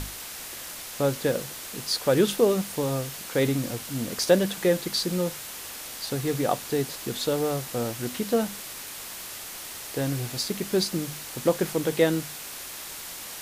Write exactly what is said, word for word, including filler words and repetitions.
But uh, it's quite useful for creating an extended toGameTick signal. So here we update the observer uh, repeater. Then we have a sticky piston, the block in front again.